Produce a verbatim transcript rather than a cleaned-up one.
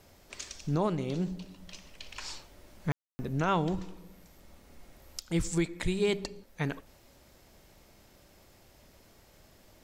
no name. And now if we create an